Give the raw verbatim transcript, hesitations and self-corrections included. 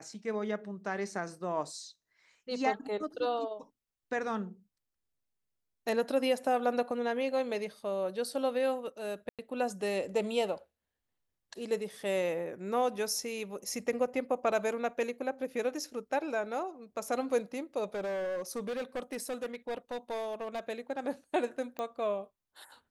Así que voy a apuntar esas dos. Sí, y porque el otro... Tipo... Perdón. El otro día estaba hablando con un amigo y me dijo, yo solo veo eh, películas de, de miedo. Y le dije, no, yo si, si tengo tiempo para ver una película, prefiero disfrutarla, ¿no? Pasar un buen tiempo, pero subir el cortisol de mi cuerpo por una película me parece un poco,